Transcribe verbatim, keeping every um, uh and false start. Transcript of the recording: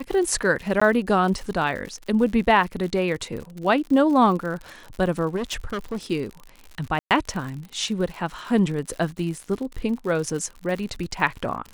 jacket and skirt had already gone to the dyer's, and would be back in a day or two, white no longer, but of a rich purple hue, and by that time she would have hundreds of these little pink roses ready to be tacked on.